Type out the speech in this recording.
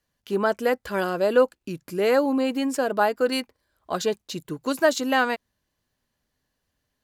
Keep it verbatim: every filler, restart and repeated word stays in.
सिक्किमांतले थळावे लोक इतले उमेदीन सरबाय करीत अशें चिंतूंकुच नाशिल्लें हावें.